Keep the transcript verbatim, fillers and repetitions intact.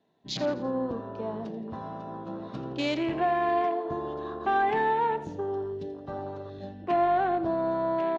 Çabuk gel, geri ver hayatı bana.